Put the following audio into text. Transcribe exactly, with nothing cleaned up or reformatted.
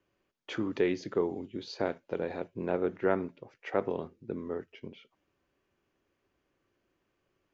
Two days ago you said that I had never dreamt of trouble, the merchant.